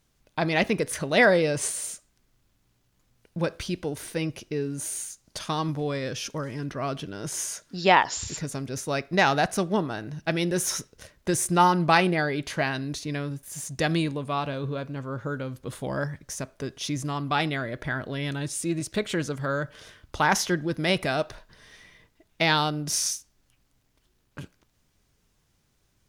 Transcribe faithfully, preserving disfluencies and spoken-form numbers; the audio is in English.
I mean, I think it's hilarious what people think is tomboyish or androgynous. Yes. Because I'm just like, no, that's a woman. I mean, this this non-binary trend, you know, this Demi Lovato, who I've never heard of before, except that she's non-binary apparently. And I see these pictures of her plastered with makeup, and